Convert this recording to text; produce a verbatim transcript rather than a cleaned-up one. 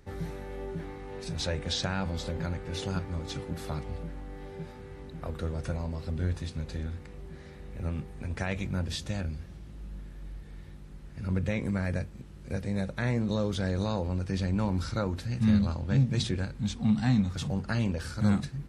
Dus dan zeker 's avonds, dan kan ik de slaap nooit zo goed vatten. Ook door wat er allemaal gebeurd is natuurlijk. En dan, dan kijk ik naar de sterren. En dan bedenk ik mij dat, dat in het eindeloze heelal, want het is enorm groot, hè, het heelal. Weet, wist u dat? Het is oneindig. Het is oneindig groot. Ja.